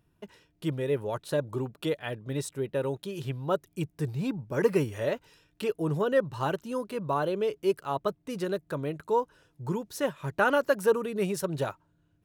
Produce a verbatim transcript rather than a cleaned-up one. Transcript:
कि मेरे WhatsApp group के एडमिनिस्ट्रेटरों की हिम्मत इतनी बढ़ गई है कि उन्होंने भारतीयों के बारे में एक आपत्तिजनक कमेंट को ग्रुप से हटाना तक ज़रूरी नहीं समझा।